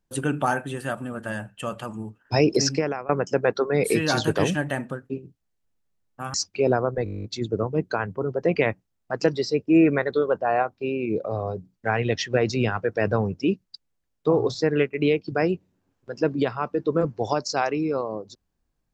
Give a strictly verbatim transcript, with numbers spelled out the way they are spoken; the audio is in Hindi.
जूलॉजिकल पार्क जैसे आपने बताया, चौथा वो। भाई फिर इसके अलावा मतलब मैं तुम्हें एक श्री चीज राधा बताऊं कृष्णा टेम्पल। कि हाँ। इसके अलावा मैं एक चीज बताऊं भाई, कानपुर में पता है क्या है? मतलब जैसे कि मैंने तुम्हें बताया कि अ, रानी लक्ष्मीबाई जी यहाँ पे पैदा हुई थी। तो हाँ। उससे रिलेटेड ये है कि भाई मतलब यहाँ पे तुम्हें बहुत सारी